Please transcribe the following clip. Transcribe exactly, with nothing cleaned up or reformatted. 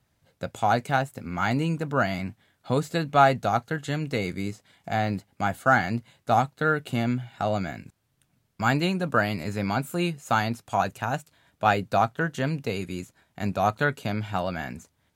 the podcast Minding the Brain, hosted by Doctor Jim Davies and my friend, Doctor Kim Hellemans. Minding the Brain is a monthly science podcast by Doctor Jim Davies and Doctor Kim Hellemans.